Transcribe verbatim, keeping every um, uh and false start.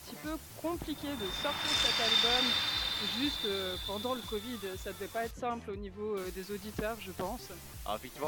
petit peu compliqué de sortir cet album juste euh, pendant le Covid. Ça devait pas être simple au niveau euh, des auditeurs, je pense. Alors effectivement,